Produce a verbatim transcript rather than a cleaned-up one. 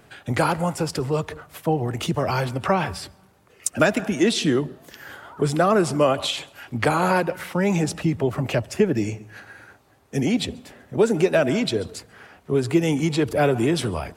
And God wants us to look forward and keep our eyes on the prize. And I think the issue was not as much God freeing his people from captivity in Egypt. It wasn't getting out of Egypt. It was getting Egypt out of the Israelites.